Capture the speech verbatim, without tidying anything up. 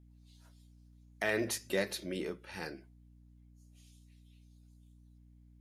And get me a pen.